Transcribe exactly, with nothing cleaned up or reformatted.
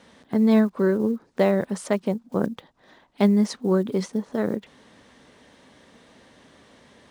And there grew there a second wood, and this wood is the third.